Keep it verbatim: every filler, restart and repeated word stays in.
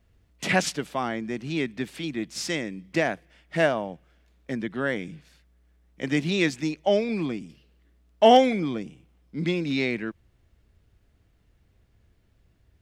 testifying that he had defeated sin, death, hell, and the grave, and that he is the only, only mediator